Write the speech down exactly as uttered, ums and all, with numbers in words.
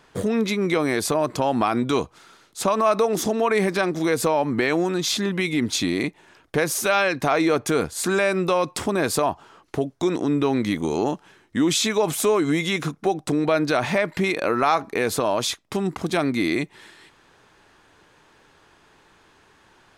홍진경에서 더 만두, 선화동 소머리 해장국에서 매운 실비김치, 뱃살 다이어트 슬렌더 톤에서 복근 운동기구, 요식업소 위기 극복 동반자 해피락에서 식품 포장기,